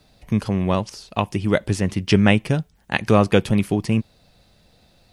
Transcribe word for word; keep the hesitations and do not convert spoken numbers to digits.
Commonwealths after he represented Jamaica at Glasgow twenty fourteen.